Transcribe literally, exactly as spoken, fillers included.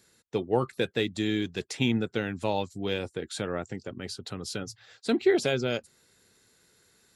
the work that they do, the team that they're involved with, et cetera. I think that makes a ton of sense. So I'm curious, as a